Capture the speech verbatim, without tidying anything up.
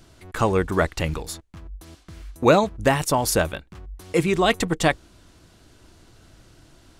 Colored rectangles. Well, that's all seven. If you'd like to protect